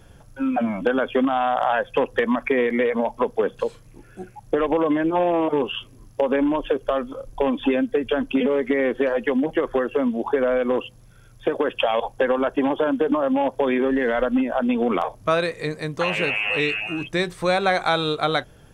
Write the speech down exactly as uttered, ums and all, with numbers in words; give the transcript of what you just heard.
en relación a, a estos temas que le hemos propuesto. Pero por lo menos podemos estar conscientes y tranquilos de que se ha hecho mucho esfuerzo en búsqueda de los secuestrados, pero lastimosamente no hemos podido llegar a, ni, a ningún lado. Padre, entonces, eh, usted fue a la, a, a la